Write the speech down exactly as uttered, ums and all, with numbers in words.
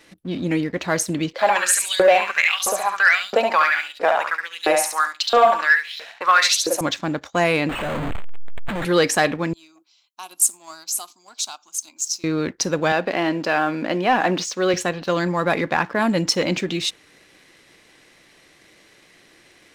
you you know, your guitars seem to be kind of in a similar vein, but they also have their own thing going on. You've got, like, a really nice warm tone, and they're they've always just been so much fun to play, and so I was really excited when you added some more Self from Workshop listings to to the web, and um, and yeah, I'm just really excited to learn more about your background and to introduce